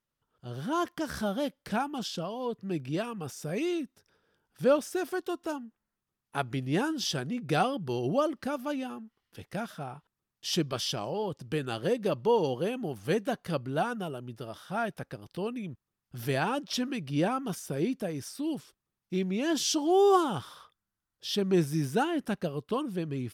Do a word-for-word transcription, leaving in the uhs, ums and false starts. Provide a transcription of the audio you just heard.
רק אחרי כמה שעות מגיעה משאית ואוספת אותם. הבניין שאני גר בו הוא על קו הים, וככה שבשעות בין הרגע בו עורם עובד הקבלן על המדרכה את הקרטונים, ועד שמגיעה משאית האיסוף, אם יש רוח שמזיזה את הקרטון ומעיפה